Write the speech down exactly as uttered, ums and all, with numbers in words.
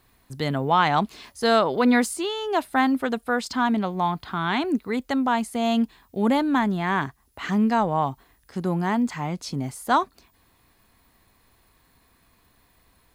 It's been a while. So when you're seeing a friend for the first time in a long time, greet them by saying 오랜만이야, 반가워, 그동안 잘 지냈어?